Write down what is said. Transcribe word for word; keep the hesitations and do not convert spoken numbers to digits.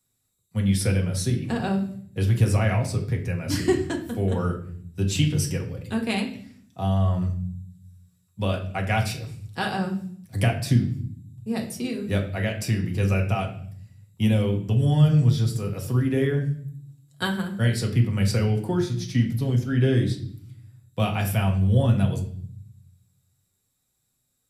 when you said M S C. Uh-oh. Is because I also picked M S C for the cheapest getaway. Okay. Um, but I got you. Uh-oh. I got two. You got two? Yep, I got two because I thought, you know, the one was just a, a three-dayer. Uh-huh. Right? So people may say, well, of course it's cheap. It's only three days. But I found one that was